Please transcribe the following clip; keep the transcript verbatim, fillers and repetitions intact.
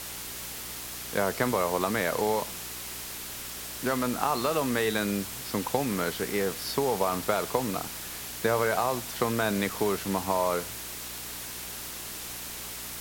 Jag kan bara hålla med. Och ja, men alla de mejlen som kommer så är så varmt välkomna. Det har varit allt från människor som har